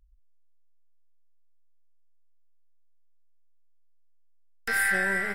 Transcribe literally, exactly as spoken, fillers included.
Before